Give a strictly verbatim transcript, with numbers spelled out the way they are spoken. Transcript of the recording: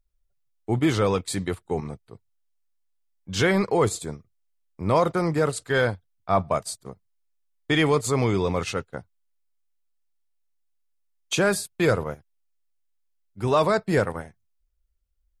Убежала к себе в комнату. Джейн Остин. Нортенгерское аббатство. Перевод Самуила Маршака. Часть первая. Глава первая.